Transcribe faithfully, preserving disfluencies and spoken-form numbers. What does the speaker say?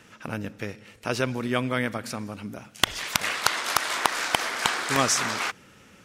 하나님 옆에 다시 한번 우리 영광의 박수 한번 합니다. 고맙습니다.